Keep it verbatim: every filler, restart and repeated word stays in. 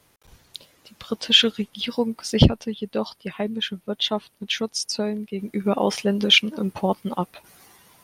Die britische Regierung sicherte jedoch die heimische Wirtschaft mit Schutzzöllen gegenüber ausländischen Importen ab.